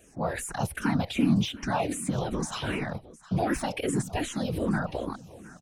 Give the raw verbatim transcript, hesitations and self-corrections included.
force of climate change drives sea levels higher, Norfolk is especially vulnerable.